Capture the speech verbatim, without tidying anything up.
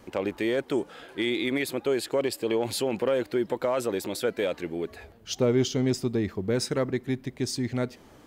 mentalitetu i, i mi smo to iskoristili u ovom svom projektu i pokazali smo sve te atribute. Šta više, umjesto da ih obeshrabri, kritike su ih